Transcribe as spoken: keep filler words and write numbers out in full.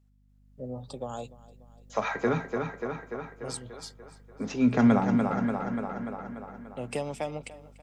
يعني محتاجة معايا. صح كده كده كده كده كده. مظبوط. نتيجي نكمل عمل عمل عمل عمل عمل عمل عمل لو كده فعلا ممكن